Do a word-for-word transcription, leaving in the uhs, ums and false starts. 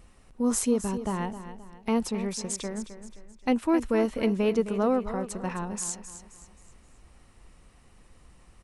"We'll see about that," answered her sister, and forthwith invaded the lower parts of the house.